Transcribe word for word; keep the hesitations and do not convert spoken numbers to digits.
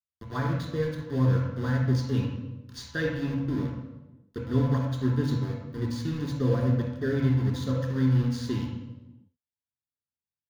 White spans water, black as ink, a Stygian pool, but no rocks were visible, and it seemed as though I had been carried into a subterranean sea.